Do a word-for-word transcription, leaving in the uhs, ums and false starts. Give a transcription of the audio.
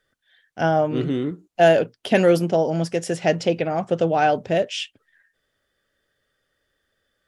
Um, mm-hmm. uh, Ken Rosenthal almost gets his head taken off with a wild pitch.